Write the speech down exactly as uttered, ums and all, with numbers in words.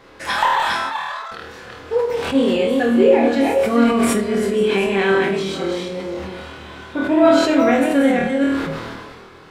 Okay, so we are just going to just be hanging out and shit for pretty much the rest of the